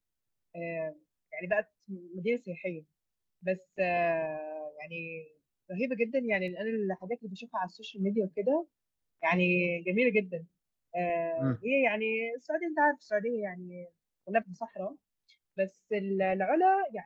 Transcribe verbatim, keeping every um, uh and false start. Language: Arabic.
آه، يعني بقت مدينه سياحيه. بس آه، يعني رهيبه جدا. يعني انا الحاجات اللي بشوفها على السوشيال ميديا وكده يعني جميله جدا. آه، امم. هي يعني السعوديه، انت عارف السعوديه يعني كلها في الصحراء، بس ال- العلا